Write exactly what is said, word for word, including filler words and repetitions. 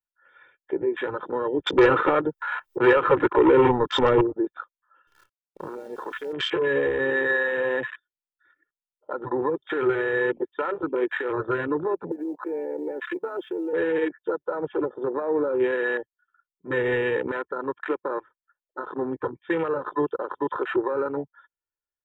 כדי שאנחנו נרוץ ביחד, ויחד זה כולל עם עוצמה יהודית. אני חושב שהתגובות של בצה"ל בהקשר הזה נובעות בדיוק מהסיבה של קצת טעם של אכזבה אולי מהטענות כלפיו. אנחנו מתאמצים על האחדות, האחדות חשובה לנו,